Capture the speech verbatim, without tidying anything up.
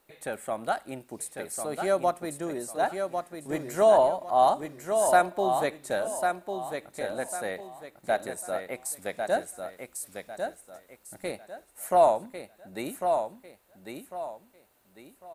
from the input space. So here what we do is that we draw a sample vector, sample vector, let's say that is the x vector, x vector, okay, from the from the from the